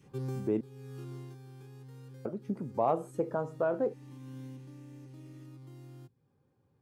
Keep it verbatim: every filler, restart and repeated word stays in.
benim çünkü bazı sekanslarda